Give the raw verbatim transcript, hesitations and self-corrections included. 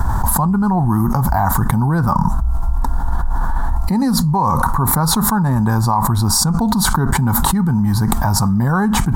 fundamental root of African rhythm. In his book, Professor Fernandez offers a simple description of Cuban music as a marriage